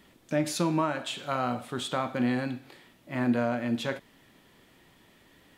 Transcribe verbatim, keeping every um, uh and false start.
Thanks so much uh, for stopping in and, uh, and checking.